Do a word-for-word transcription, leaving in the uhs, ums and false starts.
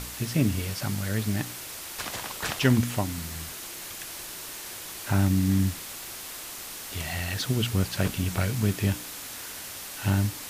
It's in here somewhere, isn't it? Jump from. Um, yeah, it's always worth taking your boat with you. Um,